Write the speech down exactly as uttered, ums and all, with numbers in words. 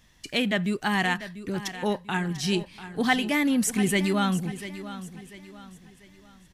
a w r dot org. Uhali gani msikilizaji wangu?